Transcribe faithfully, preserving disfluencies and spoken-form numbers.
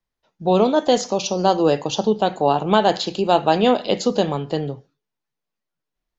Borondatezko soldaduek osatutako armada txiki bat baino ez zuten mantendu.